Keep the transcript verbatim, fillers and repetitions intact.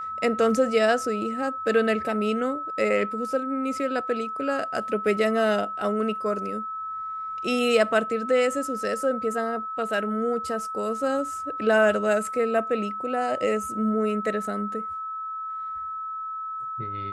Entonces lleva a su hija, pero en el camino, eh, pues justo al inicio de la película, atropellan a, a un unicornio. Y a partir de ese suceso empiezan a pasar muchas cosas. La verdad es que la película es muy interesante.